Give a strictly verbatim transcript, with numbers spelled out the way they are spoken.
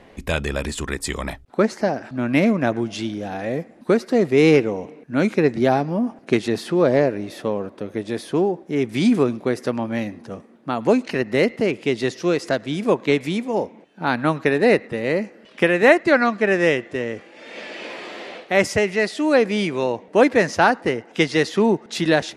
della risurrezione. Questa non è una bugia, eh? Questo è vero. Noi crediamo che Gesù è risorto, che Gesù è vivo in questo momento. Ma voi credete che Gesù sta vivo, che è vivo? Ah, non credete, eh? Credete o non credete? E se Gesù è vivo, voi pensate che Gesù ci lascia